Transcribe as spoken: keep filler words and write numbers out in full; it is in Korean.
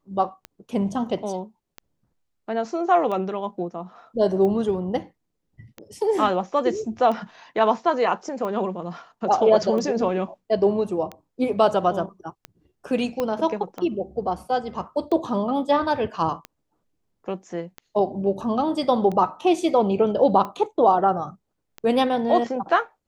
막 괜찮겠지. 어. 그냥 순살로 만들어 갖고 오자. 나 너무 좋은데? 순살. 아 마사지 진짜 야 마사지 아침 저녁으로 받아. 아, 저, 야, 점심 너무, 저녁. 야 너무 좋아. 일, 맞아 맞아 어. 맞아. 그리고 나서 커피 받자. 먹고 마사지 받고 또 관광지 하나를 가. 그렇지. 어 뭐 관광지던 뭐 마켓이던 이런데 어 마켓도 알아 나. 왜냐면은 어 진짜?